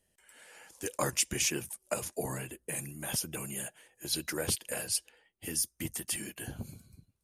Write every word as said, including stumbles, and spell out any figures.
The Archbishop of Ohrid and Macedonia is addressed as His Beatitude.